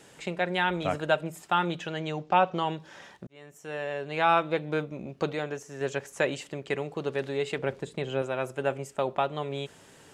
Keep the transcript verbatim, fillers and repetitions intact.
księgarniami, tak. z wydawnictwami, czy one nie upadną, więc no ja jakby podjąłem decyzję, że chcę iść w tym kierunku, dowiaduję się praktycznie, że zaraz wydawnictwa upadną i